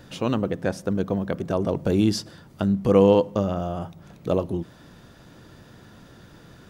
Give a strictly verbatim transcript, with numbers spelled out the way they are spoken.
Són, en aquest cas també com a capital del país, en pro eh, de la cultura.